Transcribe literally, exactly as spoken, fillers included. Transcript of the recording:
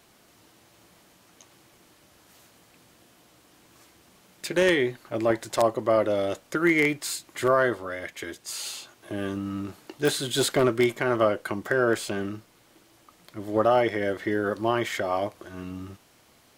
Today I'd like to talk about uh, three eighths drive ratchets, and this is just going to be kind of a comparison of what I have here at my shop and